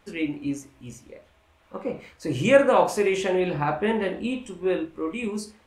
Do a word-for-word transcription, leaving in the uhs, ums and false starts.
ring is easier. Okay, so here the oxidation will happen and it will produce